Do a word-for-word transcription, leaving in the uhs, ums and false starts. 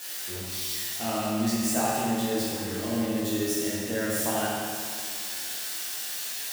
Um, using stock images or your own images in their font